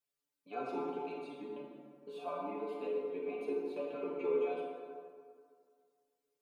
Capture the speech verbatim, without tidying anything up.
Yazoo to the incident, the Sarnia State remains at the center of Georgia's